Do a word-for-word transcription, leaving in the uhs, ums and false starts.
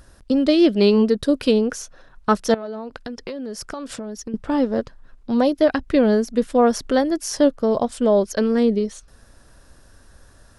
In the evening, the two kings, after a long and earnest conference in private, made their appearance before a splendid circle of lords and ladies.